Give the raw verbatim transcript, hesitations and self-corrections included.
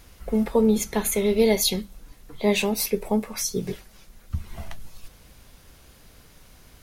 Compromise par ces révélations, l'agence le prend pour cible.